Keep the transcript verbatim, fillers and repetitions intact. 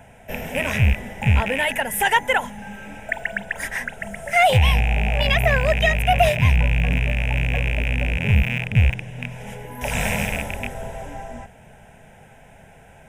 エマ、危ないから下がってろ。はい、皆さんお気をつけて。